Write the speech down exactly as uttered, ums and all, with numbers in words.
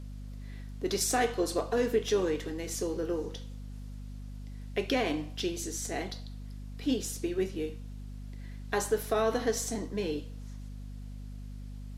The disciples were overjoyed when they saw the Lord. Again, Jesus said, "Peace be with you. As the Father has sent me,